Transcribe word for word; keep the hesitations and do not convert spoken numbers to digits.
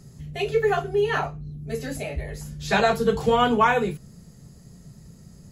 Thank you for helping me out, Mister Sanders. Shout out to Daquan Wiley.